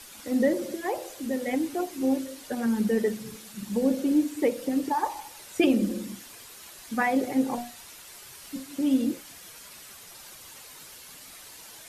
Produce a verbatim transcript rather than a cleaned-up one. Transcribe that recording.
In this slides, the length of both uh, the both these sections are same, while an three